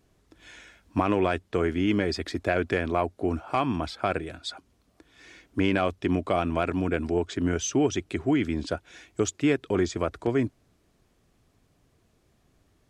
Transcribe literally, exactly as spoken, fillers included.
Manu laittoi viimeiseksi täyteen laukkuun hammasharjansa. Miina otti mukaan varmuuden vuoksi myös suosikkihuivinsa, jos tiet olisivat kovin